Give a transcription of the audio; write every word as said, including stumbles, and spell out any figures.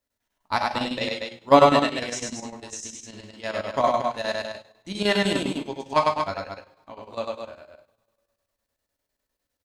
I think they run it against more this season. And you have a problem that D M me, we'll talk about it. I would love that.